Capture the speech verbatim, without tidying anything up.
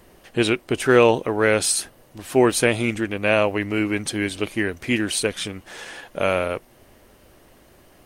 his betrayal, arrest. Before Sanhedrin, and now we move into, as you look here in Peter's section, uh,